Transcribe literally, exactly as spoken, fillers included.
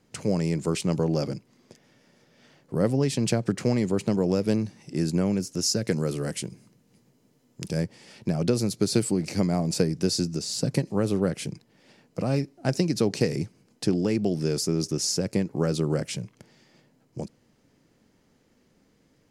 twenty and verse number eleven. Revelation chapter twenty and verse number eleven is known as the second resurrection. Okay? Now, it doesn't specifically come out and say this is the second resurrection, but I, I think it's okay to label this as the second resurrection.